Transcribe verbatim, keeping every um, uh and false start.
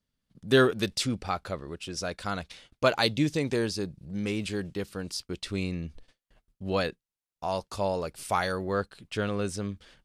they're the Tupac cover, which is iconic. But I do think there's a major difference between what I'll call like firework journalism